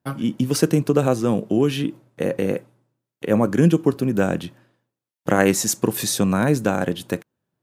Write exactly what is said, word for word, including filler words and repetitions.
Ah. E, e você tem toda a razão. Hoje é, é, é uma grande oportunidade para esses profissionais da área de tecnologia